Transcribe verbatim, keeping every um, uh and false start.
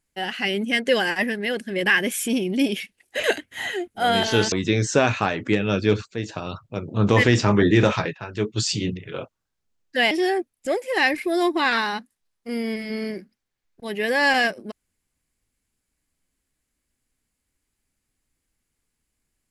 呃，海云天对我来说没有特别大的吸引力。呃，你是已经是在海边了，就非常很很多非常美丽的海滩就不吸引你了。对，其实总体来说的话，嗯，我觉得